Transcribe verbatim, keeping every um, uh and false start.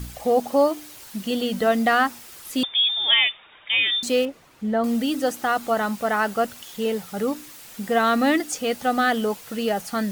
खोखो, गिल्ली डन्डा, सिन्चे, लङ्दी जस्ता परम्परागत खेलहरू ग्रामीण क्षेत्रमा लोकप्रिय छन्।